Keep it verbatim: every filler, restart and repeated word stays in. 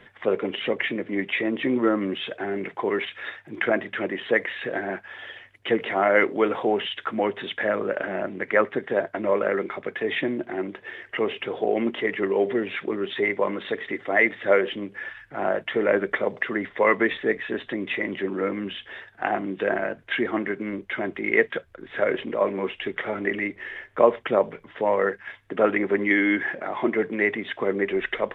for the construction of new changing rooms. And of course, in twenty twenty-six, uh, Kilcar will host Comórtas Pell and the Gaeltacht, an All-Ireland competition, and close to home, K J Rovers will receive almost sixty-five thousand uh, to allow the club to refurbish the existing changing rooms, and uh, three hundred twenty-eight thousand almost to Clonelly Golf Club for the building of a new one hundred eighty square metres club